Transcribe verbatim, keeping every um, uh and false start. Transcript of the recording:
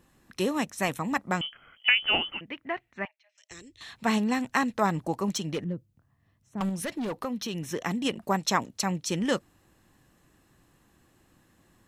kế hoạch giải phóng mặt bằng, diện tích đất dành cho dự án và hành lang an toàn của công trình điện lực. Song rất nhiều công trình dự án điện quan trọng trong chiến lược